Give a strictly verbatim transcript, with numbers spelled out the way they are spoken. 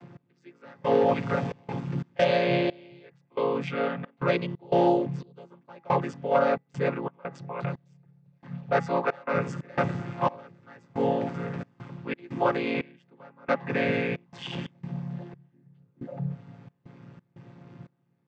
Holy crap. Hey, explosion, raining bolts. Who doesn't like all these bullets? Everyone likes bullets. Let's go, guys. All that nice gold. We need money to buy my upgrades.